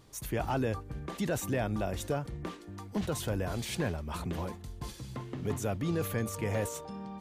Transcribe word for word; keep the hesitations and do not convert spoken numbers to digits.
ist für alle, die das Lernen leichter und das Verlernen schneller machen wollen. Mit Sabine Fenske-Hess